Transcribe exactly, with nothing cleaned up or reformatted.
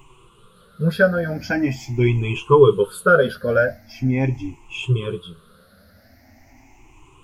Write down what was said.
Musiano ją przenieść do innej szkoły, bo w starej szkole śmierdzi, śmierdzi.